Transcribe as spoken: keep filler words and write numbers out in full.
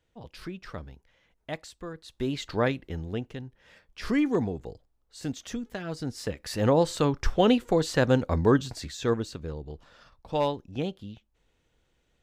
Well, tree trimming. Experts based right in Lincoln. Tree removal since two thousand six, and also twenty-four seven emergency service available. Call Yankee